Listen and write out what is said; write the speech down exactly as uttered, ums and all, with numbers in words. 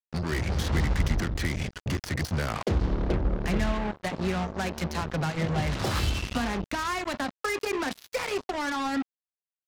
Ratings rated P G thirteen. Get tickets now. I know that you don't like to talk about your life, but a guy with a freaking machete for an arm